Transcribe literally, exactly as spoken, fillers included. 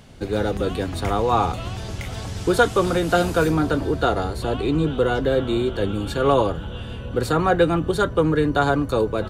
negara bagian Sarawak. Pusat pemerintahan Kalimantan Utara saat ini berada di Tanjung Selor, bersama dengan pusat pemerintahan Kabupaten